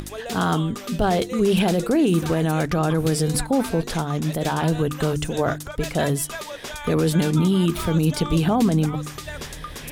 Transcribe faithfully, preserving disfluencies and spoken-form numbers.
Um, but we had agreed when our daughter was in school full-time that I would go to work because there was no need for me to be home anymore.